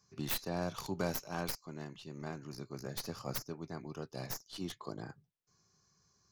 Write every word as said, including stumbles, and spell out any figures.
بیشتر خوب است عرض کنم که من روز گذشته خواسته بودم او را دستگیر کنم.